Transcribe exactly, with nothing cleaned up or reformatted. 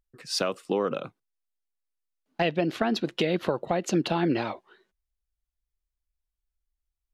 South Florida. I have been friends with Gabe for quite some time now.